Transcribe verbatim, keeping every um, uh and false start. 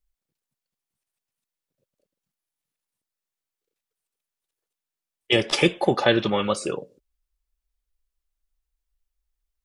いや、結構変えると思いますよ。